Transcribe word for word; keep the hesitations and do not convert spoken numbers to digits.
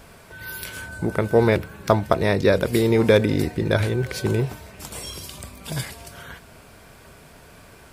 bukan pomade, tempatnya aja, tapi ini udah dipindahin ke sini. Nah,